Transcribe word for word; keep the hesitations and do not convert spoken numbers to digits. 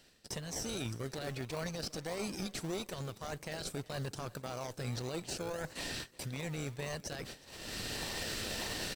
Tennessee. We're glad you're joining us today. Each week on the podcast, we plan to talk about all things Lakeshore, community events,